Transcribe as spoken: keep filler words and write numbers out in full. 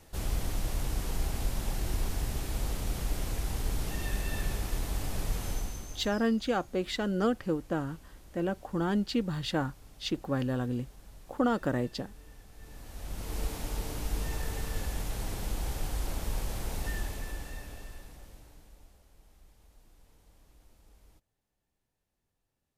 उच्चारांची अपेक्षा न ठेवता त्याला खुणांची भाषा शिकवायला लागले. खुणा करायच्या.